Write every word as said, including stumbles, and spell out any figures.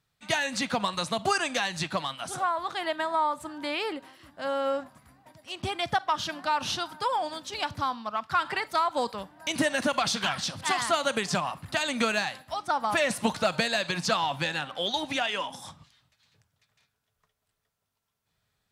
Gəlinci komandasına. Buyurun gəlinci komandası. Sığallıq eləmək lazım deyil. Ee, internetə başım qarışıbdı, onun üçün yatanmıram. Konkret cavab odur. İnternetə başı qarışıb. Çox sadə bir cavab. Gəlin görək. O cavab. Facebookda belə bir cavab verən olub ya yox?